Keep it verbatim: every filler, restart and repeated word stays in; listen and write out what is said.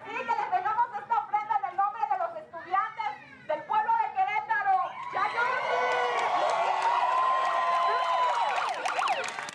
Sí, que le tengamos esta ofrenda en el nombre de los estudiantes del pueblo de Querétaro. ¡Ya yo!